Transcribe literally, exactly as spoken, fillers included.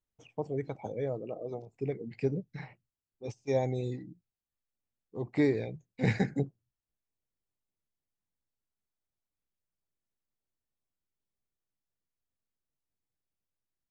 الفترة دي كانت حقيقية ولا لا زي ما قلت لك قبل كده. بس يعني اوكي يعني.